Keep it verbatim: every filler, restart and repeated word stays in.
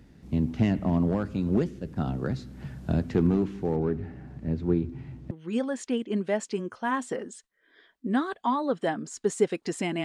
intent on working with the Congress uh, to move forward as we... Real estate investing classes, not all of them specific to San